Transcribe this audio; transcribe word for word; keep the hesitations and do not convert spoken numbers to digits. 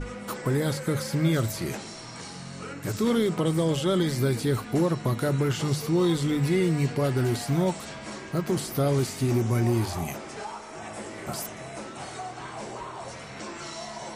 к плясках смерти, которые продолжались до тех пор, пока большинство из людей не падали с ног от усталости или болезни.